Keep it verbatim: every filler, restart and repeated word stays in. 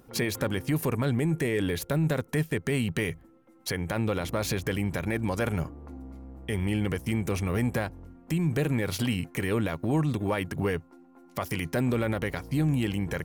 se estableció formalmente el estándar T C P I P, sentando las bases del Internet moderno. En mil novecientos noventa, Tim Berners-Lee creó la World Wide Web, facilitando la navegación y el intercambio